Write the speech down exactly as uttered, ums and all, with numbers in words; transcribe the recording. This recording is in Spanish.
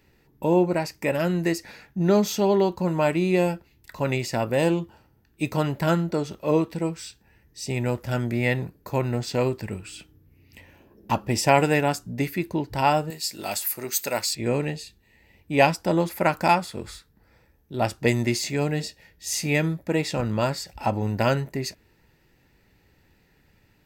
Obras grandes, no solo con María, con Isabel y con tantos otros, sino también con nosotros. A pesar de las dificultades, las frustraciones y hasta los fracasos, las bendiciones siempre son más abundantes.